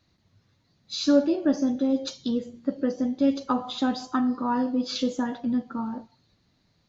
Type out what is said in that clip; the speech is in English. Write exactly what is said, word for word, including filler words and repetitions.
Shooting percentage is the percentage of shots on goal which result in a goal.